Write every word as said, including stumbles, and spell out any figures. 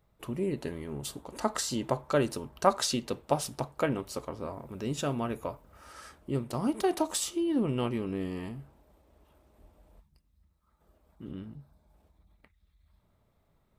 取り入れてみよう。そうか。タクシーばっかりいつも、タクシーとバスばっかり乗ってたからさ。電車もあれか。いや、だいたいタクシー移動になるよね。うん。